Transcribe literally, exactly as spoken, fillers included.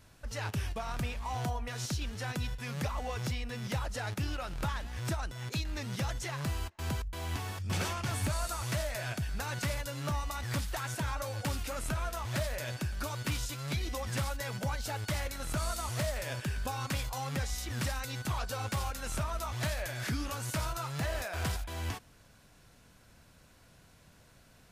밤이 오면 심장이 뜨거워지는 여자, 그런 반전 있는 여자. 너는 선어해, 낮에는 너만큼 따사로운 그런 선어해. 커피 식기도 전에 원샷 때리는 선어해. 밤이 오면 심장이 터져버리는 선어해. 그런 선어해.